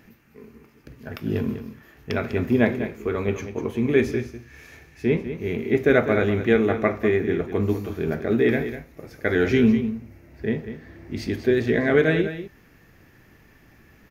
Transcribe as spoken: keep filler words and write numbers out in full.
aquí en, en Argentina, que fueron hechos por los ingleses, ¿sí? Eh, esta era para limpiar la parte de los conductos de la caldera, para sacar el hollín, ¿sí? Y si ustedes llegan a ver ahí,